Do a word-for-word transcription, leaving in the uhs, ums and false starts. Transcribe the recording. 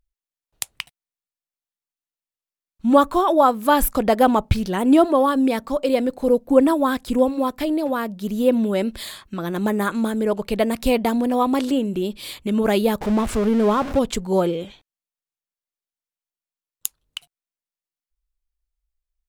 Mwako wa Vasco da Gama Pillar ni omwe wa miako iria mikuru kuona wakirwo mwaka-ini wa ngiri imwe magana mana ma mirongo kenda na kenda mwena wa Malindi ni muraia kuma bũrũri-inĩ wa Portugal.